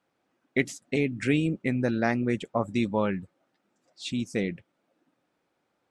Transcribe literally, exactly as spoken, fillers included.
"It's a dream in the language of the world," she said.